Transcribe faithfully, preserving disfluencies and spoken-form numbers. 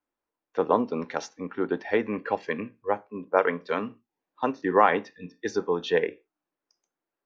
The London cast included Hayden Coffin, Rattler Barrington, Huntley Wright and Isabel Jay.